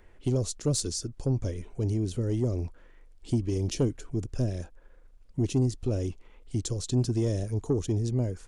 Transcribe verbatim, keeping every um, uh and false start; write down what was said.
He lost Drusus at Pompey when he was very young, he being choked with a pear, which in his play he tossed into the air and caught in his mouth.